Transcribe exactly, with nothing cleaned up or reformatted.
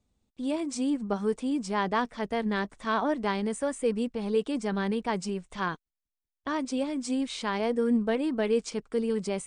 यह जीव बहुत ही ज्यादा खतरनाक था और डायनासोर से भी पहले के जमाने का जीव था। आज यह जीव शायद उन बड़े बड़े छिपकलियों जैसे